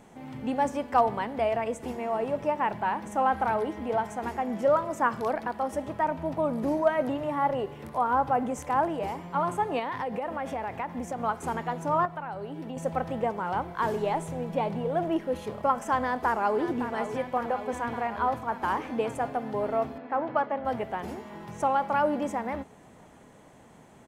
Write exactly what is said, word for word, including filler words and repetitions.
Di Masjid Kauman, Daerah Istimewa Yogyakarta, sholat tarawih dilaksanakan jelang sahur atau sekitar pukul dua dini hari. Wah, pagi sekali ya. Alasannya agar masyarakat bisa melaksanakan sholat tarawih di sepertiga malam alias menjadi lebih khusyuk. Pelaksanaan tarawih di Masjid Pondok Pesantren Al-Fatah, Desa Temborok, Kabupaten Magetan. Sholat tarawih di sana